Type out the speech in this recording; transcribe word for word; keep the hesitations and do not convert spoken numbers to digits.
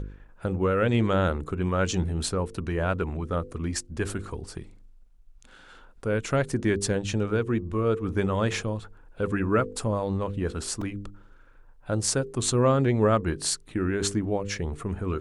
and where any man could imagine himself to be Adam without the least difficulty. They attracted the attention of every bird within eyeshot, every reptile not yet asleep, and set the surrounding rabbits curiously watching from hillocks.